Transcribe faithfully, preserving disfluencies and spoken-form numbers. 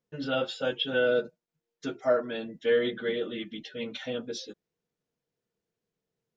of such a department vary greatly between campuses.